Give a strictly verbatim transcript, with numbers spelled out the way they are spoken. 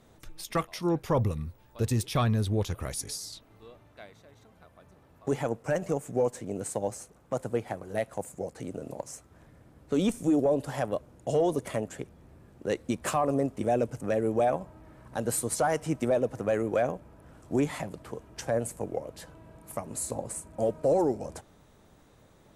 structural problem that is China's water crisis. We have plenty of water in the south, but we have a lack of water in the north. So if we want to have all the country, the economy developed very well, and the society developed very well, we have to transfer water from south or borrow water.